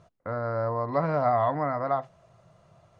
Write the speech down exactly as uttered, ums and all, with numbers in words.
أه والله يا عمر، انا بلعب